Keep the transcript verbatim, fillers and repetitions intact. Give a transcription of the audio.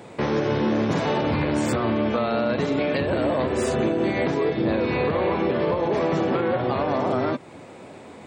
Somebody else would have broken both her arms.